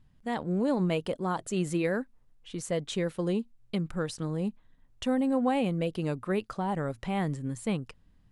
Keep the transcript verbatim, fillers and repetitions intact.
"That will make it lots easier," she said cheerfully, impersonally, turning away and making a great clatter of pans in the sink.